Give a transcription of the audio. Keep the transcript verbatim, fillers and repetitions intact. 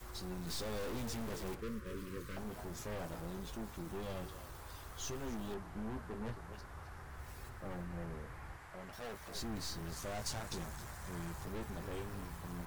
Så er der en ting, der tager igennem alle de her gamle professorer, der har været i studiet, det er, at Sønderjylland er ude på net, og en, øh, og en hård, præcis færre takler øh, på midten af banen,